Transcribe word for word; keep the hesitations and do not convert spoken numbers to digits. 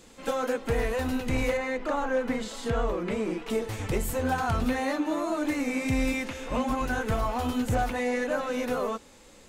তোর প্রেম দিয়ে কর বিশ্ব নিখিল ইসলামে মুরিদ, রমজানের ওই রোজ